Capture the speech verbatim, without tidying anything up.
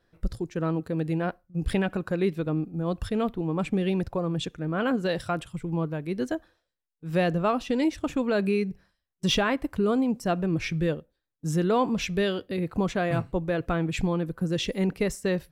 ההתפתחות שלנו כמדינה, מבחינה כלכלית וגם מאוד בחינות, הוא ממש מרים את כל המשק למעלה, זה אחד שחשוב מאוד להגיד את זה. והדבר השני שחשוב להגיד, זה שההייטק לא נמצא במשבר. זה לא משבר אה, כמו שהיה פה ב-אלפיים ושמונה וכזה שאין כסף,